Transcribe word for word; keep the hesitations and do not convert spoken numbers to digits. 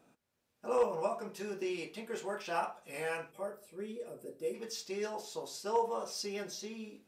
Hello and welcome to the Tinker's Workshop and part three of the David Steele Sosilva C N C